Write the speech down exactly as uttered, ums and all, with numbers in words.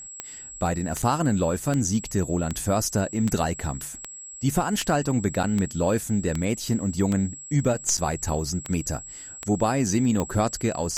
Bei den erfahrenen Läufern siegte Roland Förster im Dreikampf. Die Veranstaltung begann mit Läufen der Mädchen und Jungen über zweitausend Meter, wobei Semino Körtke aus